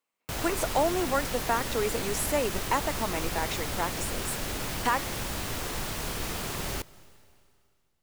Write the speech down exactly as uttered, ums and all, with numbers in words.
Points only work to the factories that use safe and ethical manufacturing practices. Pack